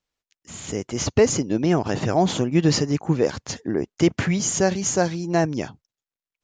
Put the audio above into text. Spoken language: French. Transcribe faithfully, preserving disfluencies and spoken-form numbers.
Cette espèce est nommée en référence au lieu de sa découverte, le tepuy Sarisariñama.